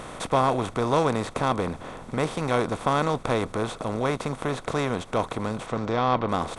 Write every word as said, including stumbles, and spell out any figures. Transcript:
Spark was below in his cabin, making out the final papers and waiting for his clearance documents from the harbour master.